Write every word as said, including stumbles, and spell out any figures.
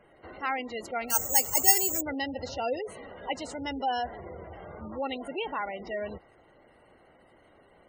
Power Rangers growing up. Like, I don't even remember the shows. I just remember wanting to be a Power Ranger. And